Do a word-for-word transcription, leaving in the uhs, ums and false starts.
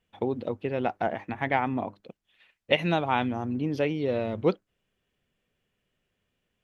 حود او كده، لا احنا حاجه عامه اكتر. احنا عام- عاملين زي بوت